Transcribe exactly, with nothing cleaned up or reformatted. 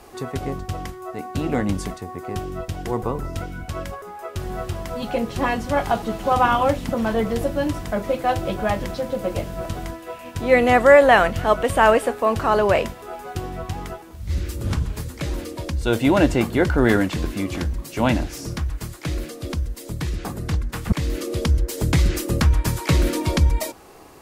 certificate, the e-learning certificate, or both. You can transfer up to twelve hours from other disciplines or pick up a graduate certificate. You're never alone. Help is always a phone call away. So if you want to take your career into the future, join us.